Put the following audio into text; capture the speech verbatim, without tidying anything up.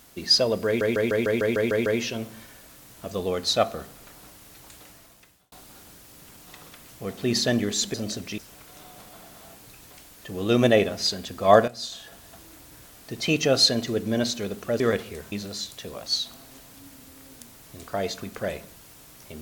the celebration of the Lord's Supper. Lord, please send your Spirit of Jesus to illuminate us and to guard us, to teach us and to administer the Spirit here, Jesus, to us. In Christ we pray.